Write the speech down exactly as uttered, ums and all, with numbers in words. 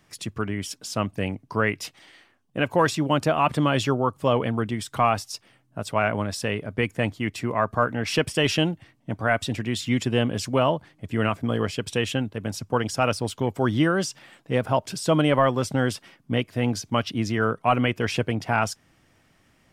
to produce something great. And of course, you want to optimize your workflow and reduce costs. That's why I want to say a big thank you to our partner, ShipStation, and perhaps introduce you to them as well. If you're not familiar with ShipStation, they've been supporting Side Hustle School for years. They have helped so many of our listeners make things much easier, automate their shipping tasks.